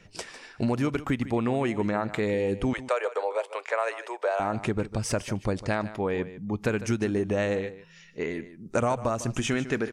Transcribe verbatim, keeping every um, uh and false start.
Un motivo per cui tipo noi, come anche tu Vittorio, abbiamo aperto un canale YouTube era anche per passarci un po' il tempo e buttare giù delle idee e roba semplicemente per